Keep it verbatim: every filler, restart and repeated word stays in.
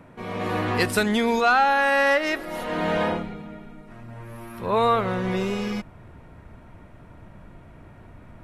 It's a new life for me.